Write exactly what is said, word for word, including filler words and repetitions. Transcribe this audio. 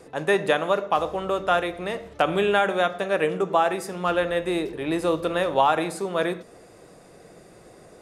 అంతే జనవరి పదకొండో తారీఖునే తమిళనాడు వ్యాప్తంగా రెండు భారీ సినిమాలు అనేది రిలీజ్ అవుతున్నాయి, వారీసు మరియు